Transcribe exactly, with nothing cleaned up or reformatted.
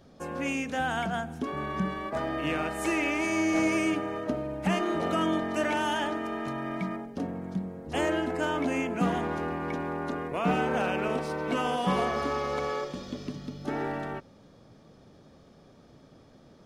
Vida y así encontrar el camino para los dos.